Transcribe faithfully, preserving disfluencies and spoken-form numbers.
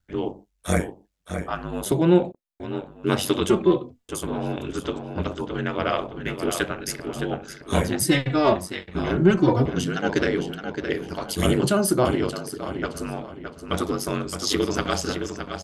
ど、はい。はい。あの、そこの、この、まあ、人とちょっと、その、ずっとコンタクトを取りながら勉強してたんですけども、はい、先生が、やるべく若い星だらけだよ、だらけだよ、だから君にもチャンスがあるよ、チャンスがあるよ、その、まあ、ちょっとその仕事探して、仕事探して、